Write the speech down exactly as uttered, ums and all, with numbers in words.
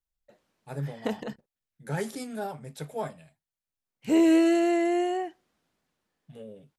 あ、でもまあ、外見がめっちゃ怖いね。へえ。もう、